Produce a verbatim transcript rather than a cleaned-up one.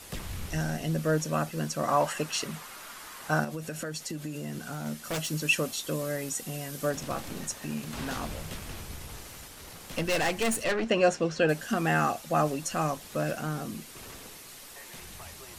uh, and The Birds of Opulence are all fiction, uh, with the first two being uh, collections of short stories and The Birds of Opulence being a novel. And then I guess everything else will sort of come out while we talk, but um,